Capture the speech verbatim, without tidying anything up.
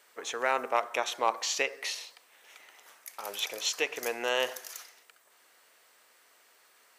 It's around about gas mark six. I'm just going to stick them in there.